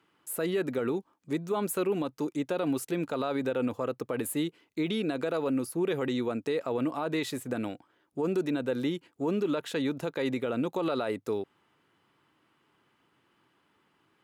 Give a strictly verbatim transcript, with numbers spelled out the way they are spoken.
ಸಯ್ಯದ್ಗಳು, ವಿದ್ವಾಂಸರು ಮತ್ತು ಇತರ ಮುಸ್ಲಿಂ ಕಲಾವಿದರನ್ನು ಹೊರತುಪಡಿಸಿ ಇಡೀ ನಗರವನ್ನು ಸೂರೆಹೊಡೆಯುವಂತೆ ಅವನು ಆದೇಶಿಸಿದನು. ಒಂದು ದಿನದಲ್ಲಿ ಒಂದು ಲಕ್ಷ ಯುದ್ಧ ಕೈದಿಗಳನ್ನು ಕೊಲ್ಲಲಾಯಿತು.